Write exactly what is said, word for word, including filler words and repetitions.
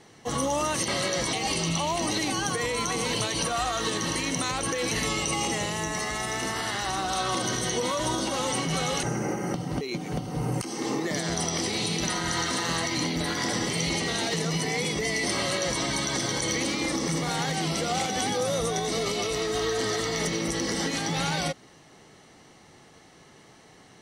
One and only baby, my darling, be my baby now. Whoa, whoa, whoa. Baby, now. Be my, be my, be my baby. Be my darling, oh. Be my